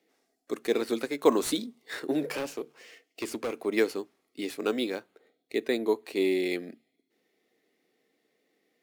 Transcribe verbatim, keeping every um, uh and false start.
Porque resulta que conocí un caso que es súper curioso, y es una amiga que tengo que